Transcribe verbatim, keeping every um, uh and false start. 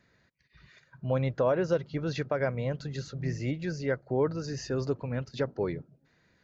Monitore os arquivos de pagamento de subsídios e acordos e seus documentos de apoio.